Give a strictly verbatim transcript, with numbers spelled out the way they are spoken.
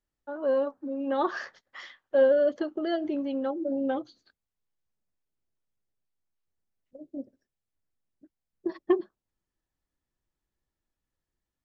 เออมึงเนาะเออทุกเรื่องจริงๆเนาะมึงเนาะ